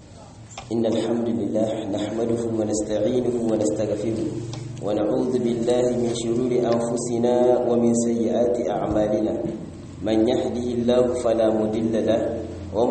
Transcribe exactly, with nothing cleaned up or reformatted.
إن الحمد لله نحمده ونستعينه ونستغفره ونعوذ بالله من شرور أنفسنا ومن سيئات أعمالنا من يهده الله فلا مضل له